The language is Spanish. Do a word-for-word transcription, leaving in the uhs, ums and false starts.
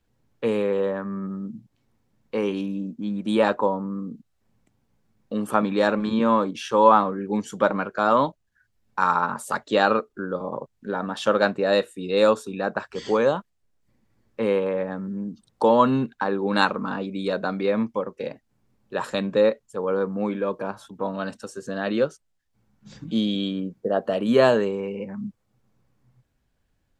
Eh, e iría con un familiar mío y yo a algún supermercado a saquear lo, la mayor cantidad de fideos y latas que pueda. Eh, con algún arma iría también, porque la gente se vuelve muy loca, supongo, en estos escenarios. Y trataría de